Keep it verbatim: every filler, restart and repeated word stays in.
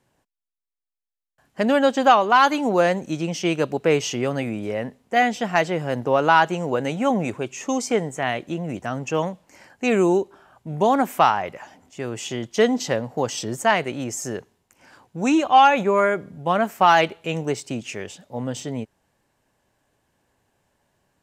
很多人都知道拉丁文已经是一个不被使用的语言，但是还是很多拉丁文的用语会出现在英语当中。例如 bona fide 就是真诚或实在的意思。We are your bona fide English teachers. 我们是你